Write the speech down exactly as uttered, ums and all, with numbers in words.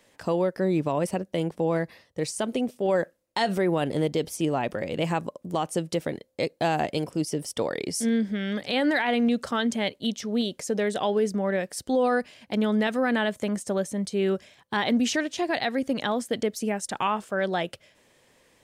coworker you've always had a thing for. There's something for everyone in the Dipsea library. They have lots of different uh, inclusive stories. Mm-hmm. And they're adding new content each week. So there's always more to explore and you'll never run out of things to listen to. Uh, and be sure to check out everything else that Dipsea has to offer, like